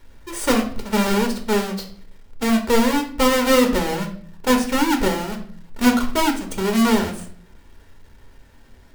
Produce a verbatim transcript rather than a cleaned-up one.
Set the last word, and bear by a real bear, a strong bear, and a quantity of mirth.